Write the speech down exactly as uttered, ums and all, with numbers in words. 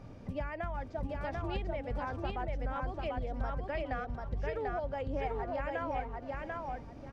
हरियाणा और जम्मू कश्मीर में विधानसभा चुनावों के लिए मतगणना शुरू हो गई है। हरियाणा और हरियाणा और